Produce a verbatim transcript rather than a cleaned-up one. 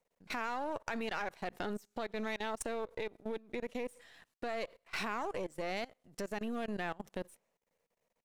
how, I mean, I have headphones plugged in right now, so it wouldn't be the case, but how is it, does anyone know that's